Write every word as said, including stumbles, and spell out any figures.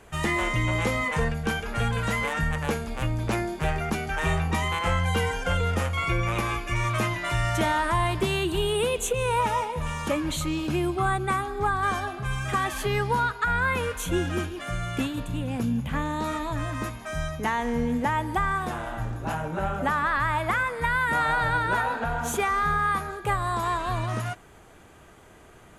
这儿的一切真是我难忘，它是我爱情的天堂。啦啦啦啦啦啦啦啦，香港。